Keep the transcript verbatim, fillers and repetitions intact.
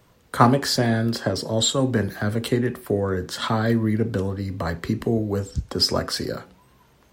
Comic Sans has also been advocated for its high readability by people with dyslexia.